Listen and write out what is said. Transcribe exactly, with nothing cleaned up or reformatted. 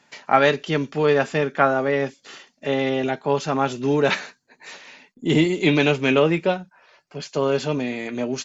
a ver quién puede hacer cada vez eh, la cosa más dura y, y menos melódica, pues todo eso me, me gusta.